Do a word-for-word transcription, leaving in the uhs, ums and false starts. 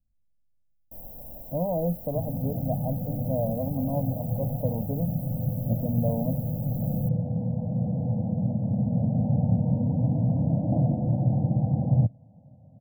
اه لسه الواحد بيرجع، عارف انت، رغم ان هو بيبقى مكسر وكده، لكن لو مثلا.